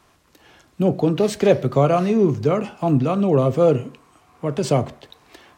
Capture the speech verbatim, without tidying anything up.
Noen av skrepekarene i Uvdal handla nordafor, ble det sagt.